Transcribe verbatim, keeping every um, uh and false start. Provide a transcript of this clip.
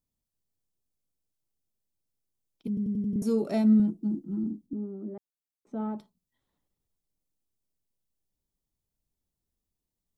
So, ähm, m- m- m- Saat.